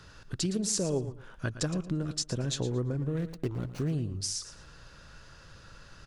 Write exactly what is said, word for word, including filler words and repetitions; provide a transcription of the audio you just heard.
But even so, I doubt not that I shall remember it in my dreams.